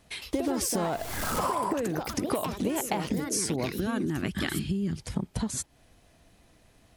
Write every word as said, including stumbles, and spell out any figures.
Det var så sjukt gott. Vi har ätit så bra den här veckan. Helt fantastiskt.